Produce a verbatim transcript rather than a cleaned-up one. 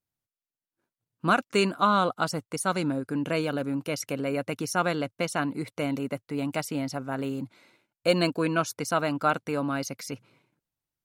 Martin Aal asetti savimöykyn reijalevyn keskelle ja teki savelle pesän yhteenliitettyjen käsiensä väliin, ennen kuin nosti saven kartiomaiseksi,